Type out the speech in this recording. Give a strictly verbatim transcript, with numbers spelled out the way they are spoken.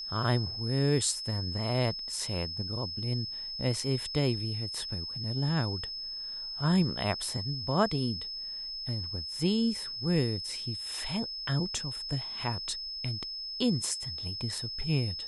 "I'm worse than that," said the goblin, as if Davy had spoken aloud. "I'm absent-bodied." And with these words he fell out of the hat and instantly disappeared.